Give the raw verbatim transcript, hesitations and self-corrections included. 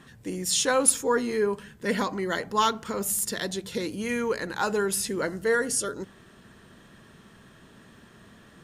these shows for you. They help me write blog posts to educate you and others who I'm very certain